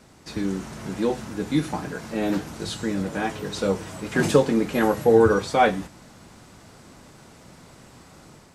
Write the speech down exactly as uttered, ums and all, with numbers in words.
to the, view, the viewfinder and the screen in the back here. So if you're tilting the camera forward or aside,